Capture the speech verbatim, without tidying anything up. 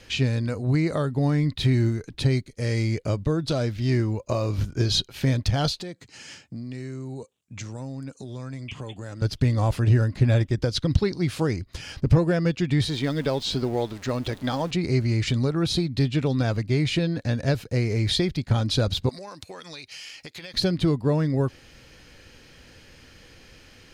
We are going to take a, a bird's eye view of this fantastic new drone learning program that's being offered here in Connecticut that's completely free. The program introduces young adults to the world of drone technology, aviation literacy, digital navigation, and F A A safety concepts. But more importantly, it connects them to a growing work